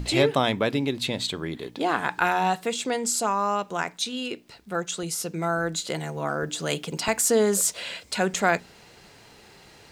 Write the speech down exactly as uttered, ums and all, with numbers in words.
The headline, but I didn't get a chance to read it. Yeah. Uh, fishermen saw a black Jeep virtually submerged in a large lake in Texas. Tow truck